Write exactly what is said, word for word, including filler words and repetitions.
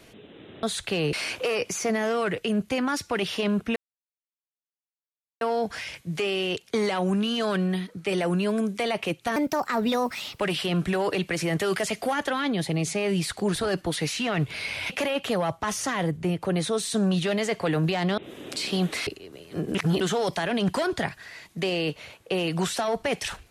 Que, eh, senador, en temas, por ejemplo, de la unión, de la unión de la que tanto habló, por ejemplo, el presidente Duque hace cuatro años en ese discurso de posesión, ¿qué cree que va a pasar de, con esos millones de colombianos? Sí, incluso votaron en contra de eh, Gustavo Petro.